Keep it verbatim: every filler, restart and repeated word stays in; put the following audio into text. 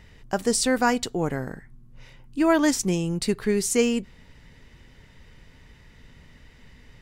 of the Servite Order. You are listening to Crusade